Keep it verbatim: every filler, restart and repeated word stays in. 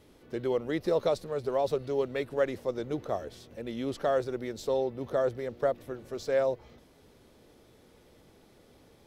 They're doing retail customers. They're also doing make ready for the new cars. Any used cars that are being sold, new cars being prepped for, for sale.